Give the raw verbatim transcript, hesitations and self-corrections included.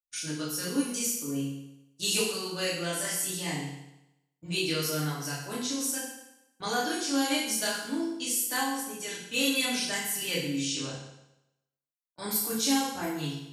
поцелуй в дисплей. Ее голубые глаза сияли. Видеозвонок закончился. Молодой человек вздохнул и стал с нетерпением ждать следующего. Он скучал по ней.